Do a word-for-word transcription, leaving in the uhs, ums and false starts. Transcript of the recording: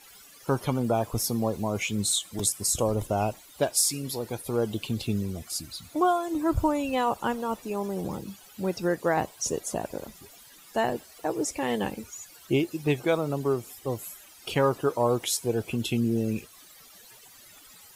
her coming back with some White Martians was the start of that. That seems like a thread to continue next season. Well, and her pointing out, I'm not the only one with regrets, et cetera. That that was kind of nice. It, they've got a number of, of character arcs that are continuing.